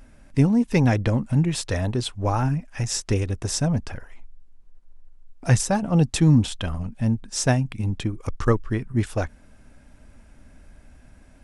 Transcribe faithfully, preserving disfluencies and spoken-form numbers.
The only thing I don't understand is why I stayed at the cemetery. I sat on a tombstone and sank into appropriate reflection.